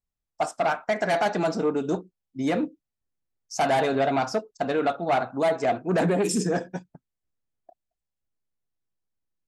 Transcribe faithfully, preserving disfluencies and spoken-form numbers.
Pas praktek ternyata cuma suruh duduk, diem, sadari udara masuk, sadari udah keluar, dua jam, udah beres.